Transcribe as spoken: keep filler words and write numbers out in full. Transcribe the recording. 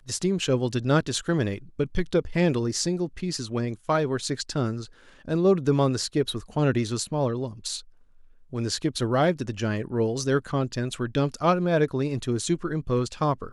The steam shovel did not discriminate, but picked up handily single pieces weighing five or six tons and loaded them on the skips with quantities of smaller lumps. When the skips arrived at the giant rolls, their contents were dumped automatically into a superimposed hopper.